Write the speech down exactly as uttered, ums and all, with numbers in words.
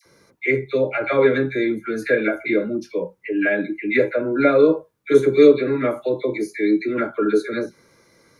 Esto acá obviamente debe influenciar el afío mucho. El, el día está nublado, pero se puede obtener una foto que se, tiene unas coloraciones